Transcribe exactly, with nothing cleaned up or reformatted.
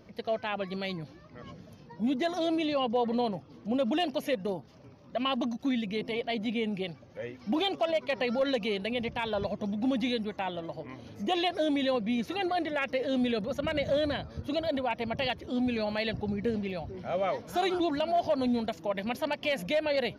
ci kaw taabal ji may ñu ñu jël un million boobu noonu mu ne bu leen ko séddoo damaa bëgg kuy liggéey tey ay jigéen ngeen bu ngeen ko lekkee tey boo liggéey da ngeen di tàllal loxo te bëgguma jigéen ju tàllal loxo jël leen un million bii su ngeen ma indi laatee un million bi sama ne un an su ngeen indi waatee ma tegaat ci un million may leen ko muy deux millions sëriñ boobu la ma waxoon na ñun daf koo def man sama kees gee ma yore